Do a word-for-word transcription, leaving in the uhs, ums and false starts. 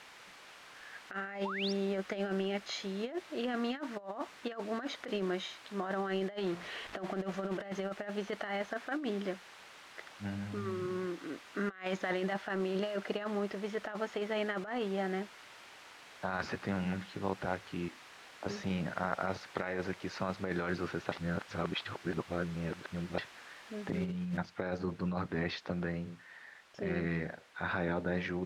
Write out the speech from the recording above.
Aí eu tenho a minha tia e a minha avó e algumas primas que moram ainda aí. Então quando eu vou no Brasil é para visitar essa família. Hum. Hum, mas além da família, eu queria muito visitar vocês aí na Bahia, né? Ah, você tem muito que voltar aqui. Assim, a, as praias aqui são as melhores, você sabe, né? Sabe, do Palmeira, uhum. Tem as praias do, do Nordeste também. É, Arraial da Ajuda,